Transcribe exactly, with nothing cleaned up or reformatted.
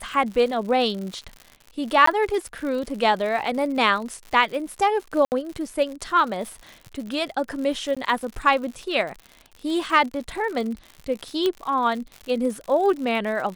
had been arranged. He gathered his crew together and announced that instead of going to Saint Thomas to get a commission as a privateer, he had determined to keep on in his old manner of